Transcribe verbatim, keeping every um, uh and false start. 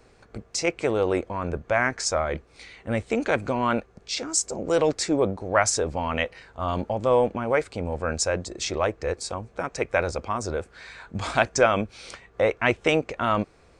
particularly on the backside. And I think I've gone just a little too aggressive on it, um, although my wife came over and said she liked it, so I'll take that as a positive. But um, I think um,